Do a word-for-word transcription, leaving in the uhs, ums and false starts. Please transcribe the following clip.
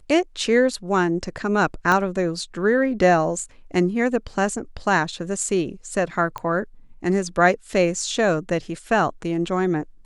It cheers one to come up out of those dreary dells and hear the pleasant plash of the sea," said Harcourt, and his bright face showed that he felt the enjoyment.